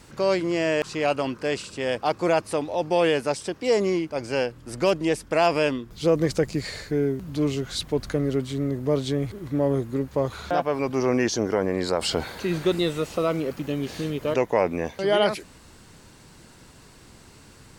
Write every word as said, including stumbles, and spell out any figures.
Spokojnie przyjadą teście, akurat są oboje zaszczepieni, także zgodnie z prawem. Żadnych takich y, dużych spotkań rodzinnych, bardziej w małych grupach. Na pewno dużo mniejszym gronie niż zawsze. Czyli zgodnie z zasadami epidemicznymi, tak? Dokładnie.